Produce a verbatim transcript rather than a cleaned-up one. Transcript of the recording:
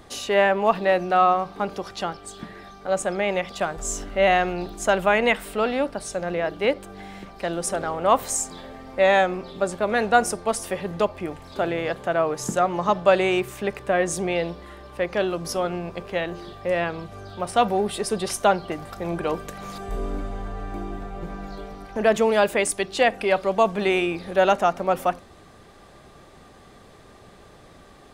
Waħna għedna ħantuħ ċans, għala semmejnieh ċans. Salvajnieh f'Lulju tas-sena li għaddiet, kellu sena u nofs. Bażikament dan suppost fih id-doppju tal-li qed taraw issa, minħabba li fl-iktar żmien fejn kellu bżonn ikel ma sabux isu ġie stunted in growth. Ir-raġuni għalfejn spiċċa hekk hija probabbli relatata mal-fatt